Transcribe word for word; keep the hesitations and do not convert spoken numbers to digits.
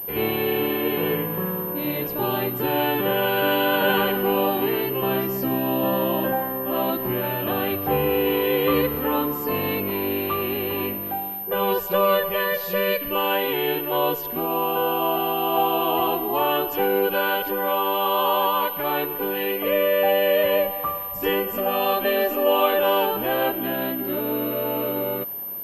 It finds an echo in my soul. How can I keep from singing? No storm can shake my inmost calm, while to that rock I'm clinging, since love is Lord of heaven and earth.